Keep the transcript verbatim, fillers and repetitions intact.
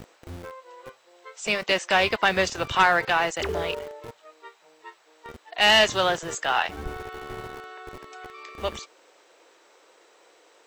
Same with this guy. You can find most of the pirate guys at night. As well as this guy. Whoops.